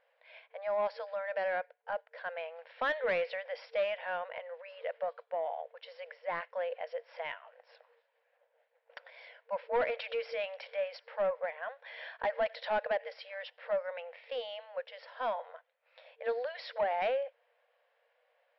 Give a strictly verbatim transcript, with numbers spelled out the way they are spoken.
And you'll also learn about our up upcoming fundraiser, the Stay at Home and Read a Book Ball, which is exactly as it sounds. Before introducing today's program, I'd like to talk about this year's programming theme, which is home. In a loose way,